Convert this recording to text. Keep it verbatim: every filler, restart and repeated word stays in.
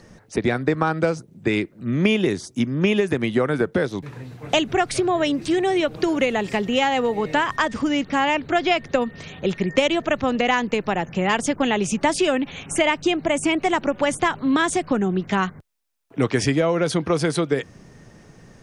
Serían demandas de miles y miles de millones de pesos. El próximo veintiuno de octubre, la Alcaldía de Bogotá adjudicará el proyecto. El criterio preponderante para quedarse con la licitación será quien presente la propuesta más económica. Lo que sigue ahora es un proceso de